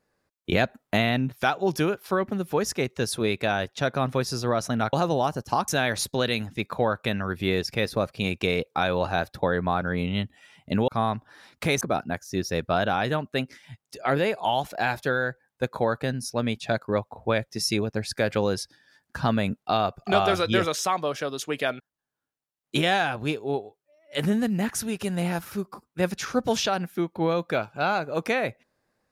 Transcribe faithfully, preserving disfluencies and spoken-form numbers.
Yep, and that will do it for Open the Voice Gate this week. Uh, check on voices of wrestling dot com. We'll have a lot to talk. I are splitting the Cork and reviews. Case will have King of Gate. I will have Tori Mon reunion, and we'll come Case about next Tuesday. But I don't think are they off after the Corkins? Let me check real quick to see what their schedule is coming up. No, there's a uh, there's yeah. a Sambo show this weekend. Yeah, we. Well, and then the next weekend they have Fuku, they have a triple shot in Fukuoka. Ah, okay.